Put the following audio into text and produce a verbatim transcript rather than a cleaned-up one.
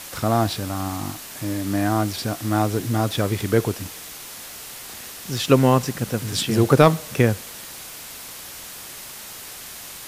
התחלה של המאז, מאז, מאז שאבי חיבק אותי. זה שלמה ארצי כתב את השיר. זה הוא כתב? כן.